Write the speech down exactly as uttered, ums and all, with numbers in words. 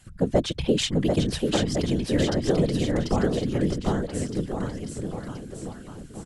The vegetation begins first and inheritability response.